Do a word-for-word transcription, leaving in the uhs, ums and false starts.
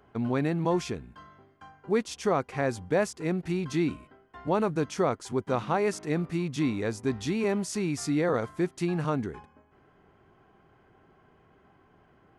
when in motion. Which truck has best M P G? One of the trucks with the highest M P G is the G M C Sierra fifteen hundred.